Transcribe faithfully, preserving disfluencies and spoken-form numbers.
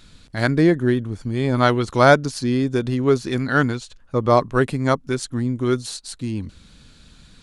Andy agreed with me, and I was glad to see that he was in earnest about breaking up this green goods scheme.